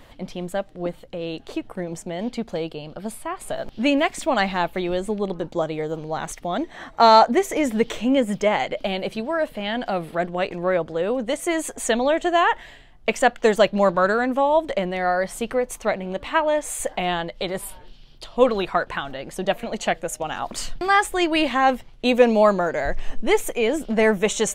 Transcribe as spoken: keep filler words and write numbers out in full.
and teams up with a cute groomsman to play a game of assassin. The next one I have for you is a little bit bloodier than the last one. Uh, this is The King is Dead, and if you were a fan of Red, White, and Royal Blue, this is similar to that, except there's like more murder involved, and there are secrets threatening the palace, and it is totally heart-pounding, so definitely check this one out. And lastly, we have even more murder. This is Their Vicious